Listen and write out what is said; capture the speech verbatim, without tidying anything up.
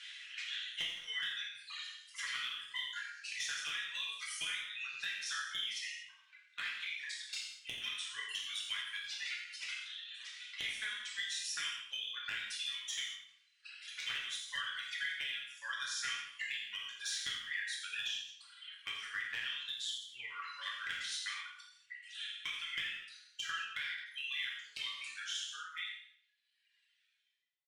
He quoted in, from another book. He says, "I love the fight, and when things are easy, I hate it," he once wrote to his wife Italy. He failed to reach the South Pole in nineteen oh two, when he was part of a three-man farthest south Piedmont discovery expedition of the renowned explorer Robert F. Scott. But the men turned back only after walking their scurvy